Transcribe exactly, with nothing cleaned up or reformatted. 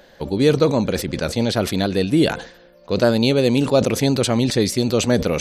cubierto con precipitaciones al final del día. Cota de nieve de mil cuatrocientos a mil seiscientos metros.